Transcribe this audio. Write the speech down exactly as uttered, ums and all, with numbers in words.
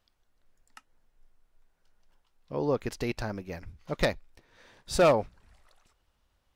Oh look, it's daytime again. Okay, so